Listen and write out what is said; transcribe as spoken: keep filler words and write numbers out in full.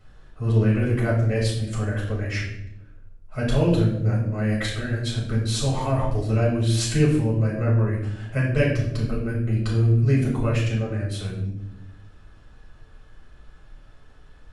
A little later the captain asked me for an explanation. I told him that my experience had been so horrible that I was fearful of my memory, and begged him to permit me to leave the question unanswered.